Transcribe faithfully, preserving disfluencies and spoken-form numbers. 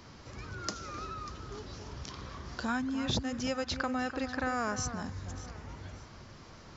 Конечно, девочка моя прекрасная.